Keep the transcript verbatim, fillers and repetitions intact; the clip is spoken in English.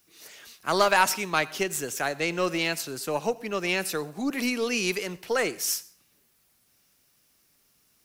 I love asking my kids this. I, they know the answer to this, so I hope you know the answer. Who did he leave in place?